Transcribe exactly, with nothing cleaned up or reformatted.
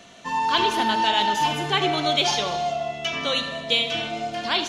神様からの授かり物でしょうと言って大